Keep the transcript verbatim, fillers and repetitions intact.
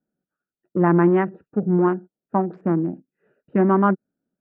la manière qui, pour moi, fonctionnait. Puis à un moment